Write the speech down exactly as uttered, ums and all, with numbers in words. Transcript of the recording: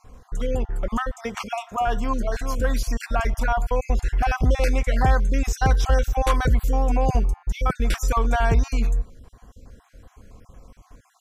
Merc nigga like Ryu, straight shit like typhoon. Half man nigga, half beast, I transform every full moon. Y'all niggas so naive.